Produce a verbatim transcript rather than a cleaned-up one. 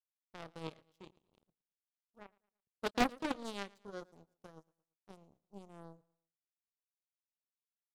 how they treat me. Right. But there certainly are tools and skills, and, you know,